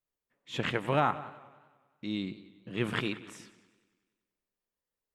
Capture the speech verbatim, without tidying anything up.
שחברה היא רווחית,